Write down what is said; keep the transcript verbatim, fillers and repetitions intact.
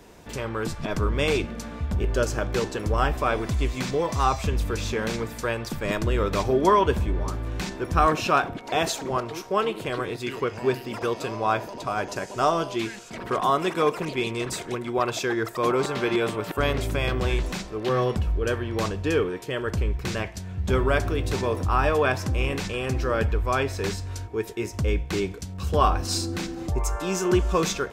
cameras ever made. It does have built-in Wi-Fi, which gives you more options for sharing with friends, family, or the whole world if you want. The PowerShot S one twenty camera is equipped with the built-in Wi-Fi technology for on-the-go convenience when you want to share your photos and videos with friends, family, the world, whatever you want to do. The camera can connect directly to both iOS and Android devices, which is a big plus. It's easily poster